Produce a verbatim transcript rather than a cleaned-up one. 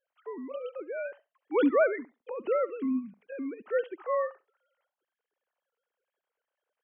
What driving? What driving? Let me crash the car.